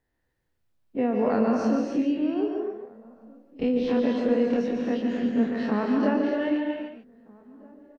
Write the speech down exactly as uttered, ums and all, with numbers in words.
Ja, woanders hinfliegen. Ich habe jetzt überlegt, dass wir vielleicht 'n Flug nach Krabi dann nehmen.